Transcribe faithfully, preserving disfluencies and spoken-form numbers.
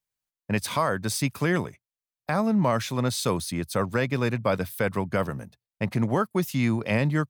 and it's hard to see clearly. Allen Marshall and Associates are regulated by the federal government and can work with you and your